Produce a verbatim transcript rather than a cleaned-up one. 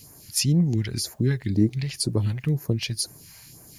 Medizin wurde es früher gelegentlich zur Behandlung von Schizophrenie